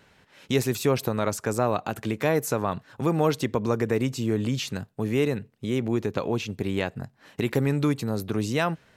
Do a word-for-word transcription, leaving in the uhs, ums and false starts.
Если все, что она рассказала, откликается вам, вы можете поблагодарить ее лично. Уверен, ей будет это очень приятно. Рекомендуйте нас друзьям